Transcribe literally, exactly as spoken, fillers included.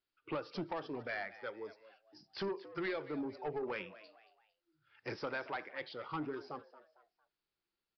plus two personal bags that was two, three of them was overweight. And so that's like an extra hundred and something.